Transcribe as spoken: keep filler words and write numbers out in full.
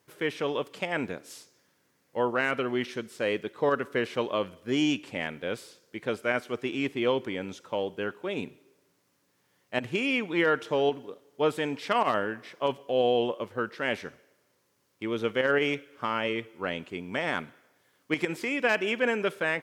official of Candace. Or rather, we should say the court official of the Candace, because that's what the Ethiopians called their queen. And he, we are told, was in charge of all of her treasure. He was a very high-ranking man. We can see that even in the fact